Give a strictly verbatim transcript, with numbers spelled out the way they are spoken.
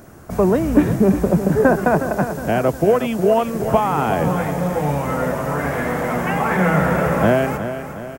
I believe. At a forty-one five. And